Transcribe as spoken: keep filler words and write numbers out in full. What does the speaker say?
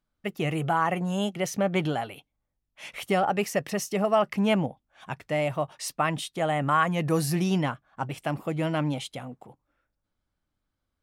čtvrti rybární, kde jsme bydleli. Chtěl, abych se přestěhoval k němu a k té jeho spanštělé máně do Zlína, abych tam chodil na měšťanku.